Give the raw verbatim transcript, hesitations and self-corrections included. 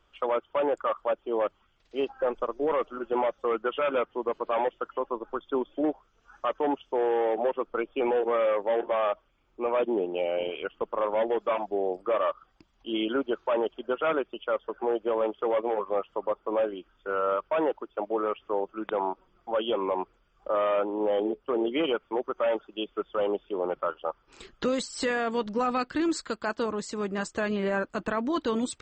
Началась паника, охватила весь центр города, люди массово бежали оттуда, потому что кто-то запустил слух о том, что может прийти новая волна наводнения, и что прорвало дамбу в горах. И люди в панике бежали. Сейчас вот мы делаем все возможное, чтобы остановить э, панику, тем более, что вот людям военным э, никто не верит. Мы пытаемся действовать своими силами также. То есть э, вот глава Крымска, которого сегодня отстранили от работы, он успел